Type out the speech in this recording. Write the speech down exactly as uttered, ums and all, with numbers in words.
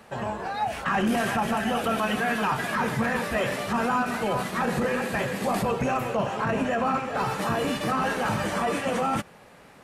Ahí está saliendo el manivela, al frente, jalando, al frente, guapoteando, ahí levanta, ahí carga, ahí levanta.